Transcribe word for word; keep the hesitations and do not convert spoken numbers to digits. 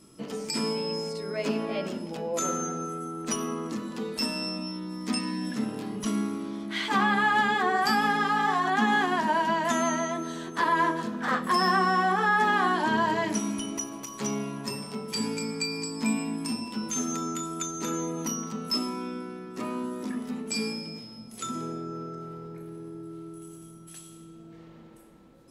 See straight anymore.